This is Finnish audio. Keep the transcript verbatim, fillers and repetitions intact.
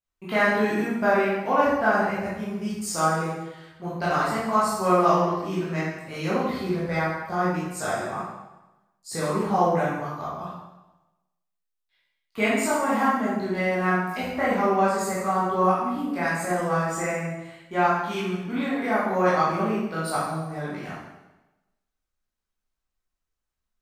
Kääntyi ympäri, olettaen, että Kim vitsaili, mutta naisen kasvoilla ollut ilme ei ollut hilpeä tai vitsaileva. Se oli haudan vakava. Ken sanoi hämmentyneenä, ettei haluaisi sekaantua mihinkään sellaiseen, ja Kim ylireagoi avioliittonsa ongelmia.